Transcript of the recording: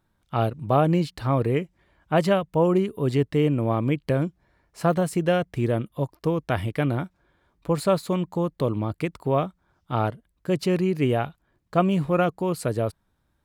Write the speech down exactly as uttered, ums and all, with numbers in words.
ᱟᱨ ᱵᱟᱹᱱᱤᱡᱽ ᱴᱷᱟᱣᱨᱮ ᱟᱡᱟᱜ ᱯᱟᱹᱣᱲᱤ ᱚᱡᱮᱛᱮ ᱱᱚᱣᱟ ᱢᱤᱫᱴᱟᱝ ᱥᱟᱫᱟᱥᱤᱫᱟᱹ ᱛᱷᱤᱨᱟᱱ ᱚᱠᱛᱚ ᱛᱟᱦᱮᱸ ᱠᱟᱱᱟ ᱾ ᱯᱨᱚᱥᱟᱥᱚᱱ ᱠᱚ ᱛᱟᱞᱢᱟ ᱠᱮᱫ ᱠᱚᱣᱟ ᱟᱨ ᱠᱟᱹᱪᱷᱟᱹᱨᱤ ᱨᱮᱭᱟᱜ ᱠᱟᱹᱢᱤᱦᱚᱨᱟ ᱠᱚ ᱥᱟᱡᱟᱣ